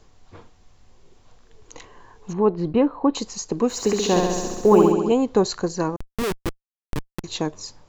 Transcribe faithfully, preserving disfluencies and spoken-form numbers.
Вот, сбер хочется с тобой встречаться. Ой, я не то сказала. Встречаться.